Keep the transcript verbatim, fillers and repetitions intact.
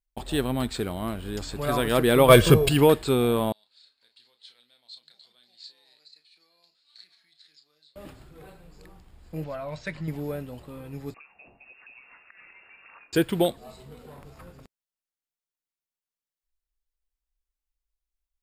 Le portier est vraiment excellent, hein. Je veux dire, c'est voilà, très agréable. Et alors, elle se pivote, euh, en... elle pivote sur elle-même en cent quatre-vingts glissés. Bon, voilà, en sec niveau un, donc euh, nouveau. C'est tout bon.